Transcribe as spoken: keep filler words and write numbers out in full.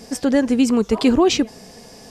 Студенти візьмуть такі гроші,